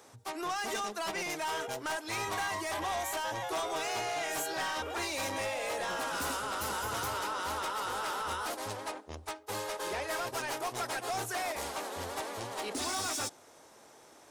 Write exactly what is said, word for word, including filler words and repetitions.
No hay otra vida más linda y hermosa como es la primera. Y ahí le va para el compa catorce y puro más.